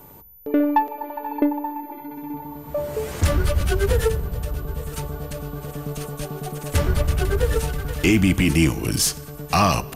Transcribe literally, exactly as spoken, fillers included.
ABP news आप